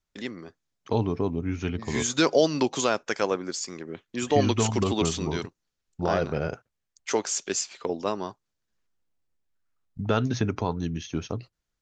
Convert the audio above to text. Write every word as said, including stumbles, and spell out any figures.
Bileyim mi? Olur olur, yüzdelik olur. yüzde on dokuz hayatta kalabilirsin gibi. yüzde on dokuz yüzde on dokuz kurtulursun mu? diyorum. Vay Aynen. be. Çok spesifik oldu ama. Ben de seni puanlayayım istiyorsan.